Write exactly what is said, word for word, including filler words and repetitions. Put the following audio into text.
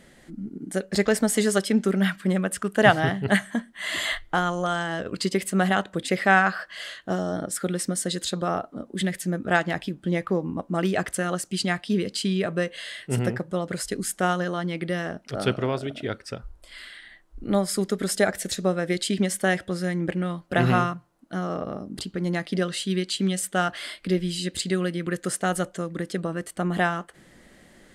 Řekli jsme si, že zatím turné po Německu teda ne, ale určitě chceme hrát po Čechách. Shodli jsme se, že třeba už nechceme hrát nějaký úplně jako malý akce, ale spíš nějaký větší, aby se mm-hmm. ta kapela prostě ustálila někde. A co je pro vás větší akce? No jsou to prostě akce třeba ve větších městech, Plzeň, Brno, Praha, mm-hmm. Uh, případně nějaký další větší města, kde víš, že přijdou lidi, bude to stát za to, bude tě bavit tam hrát.